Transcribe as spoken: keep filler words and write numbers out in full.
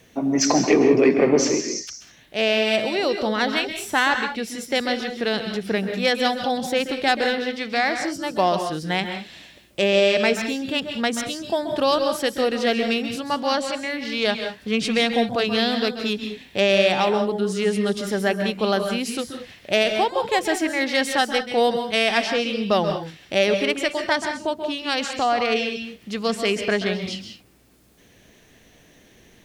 nesse conteúdo aí para vocês. É, Wilton, a gente sabe que o sistema de, fran- de franquias é um conceito que abrange diversos negócios, né? É, mas, que, mas que encontrou nos setores de alimentos uma boa sinergia. A gente vem acompanhando aqui é, ao longo dos dias Notícias Agrícolas isso. É, como que essa sinergia se adequou é, a Xerimbão? É, eu queria que você contasse um pouquinho a história aí de vocês para a gente.